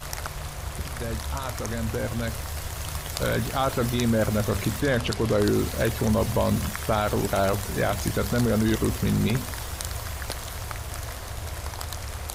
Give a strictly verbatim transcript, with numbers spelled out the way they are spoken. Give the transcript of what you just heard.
De egy átlag embernek, egy átlag gamernek, aki tényleg csak odaül egy hónapban pár órára játszik, tehát nem olyan őrült, mint mi,